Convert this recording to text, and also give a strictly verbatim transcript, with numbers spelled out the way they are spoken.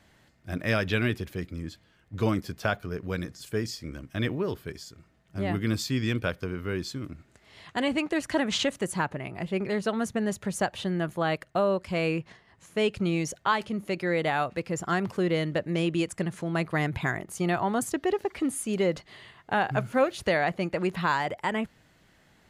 and A I-generated fake news going to tackle it when it's facing them? And it will face them. And yeah. we're going to see the impact of it very soon. And I think there's kind of a shift that's happening. I think there's almost been this perception of like, oh, okay, fake news, I can figure it out because I'm clued in, but maybe it's going to fool my grandparents. You know, almost a bit of a conceited uh, mm. approach there, I think, that we've had. And I